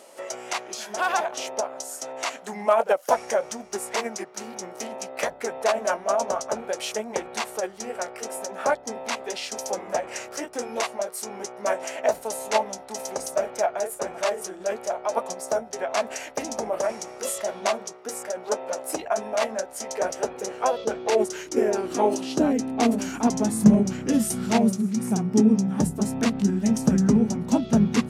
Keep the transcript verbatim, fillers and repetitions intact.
Ich mach Spaß, du Motherfucker, du bist hängen geblieben wie die Kacke deiner Mama an beim Schwengel. Du Verlierer, kriegst den Haken wie der Schuh von Nike. Trete nochmal zu mit mein Air Force One und du fliegst weiter als ein Reiseleiter, aber kommst dann wieder an wie ein Boomerang. Du bist kein Mann, du bist kein Rapper, zieh an meiner Zigarette, atme aus, der Rauch steigt auf, aber Smoke ist raus. Du liegst am Boden, hast das Battle längst verloren, kommt dann dick